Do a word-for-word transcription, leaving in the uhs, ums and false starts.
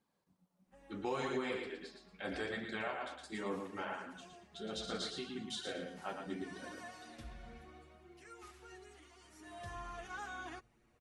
The boy waited and then interrupted the old man, just as he himself had been interrupted.